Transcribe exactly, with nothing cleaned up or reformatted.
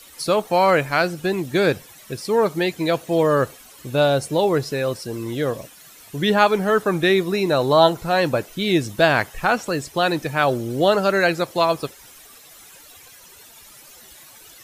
So far, it has been good. It's sort of making up for the slower sales in Europe. We haven't heard from Dave Lee in a long time, but he is back. Tesla is planning to have one hundred exaflops of